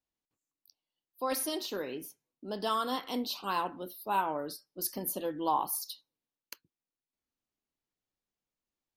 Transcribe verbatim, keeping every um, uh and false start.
For centuries, "Madonna and Child with Flowers" was considered lost.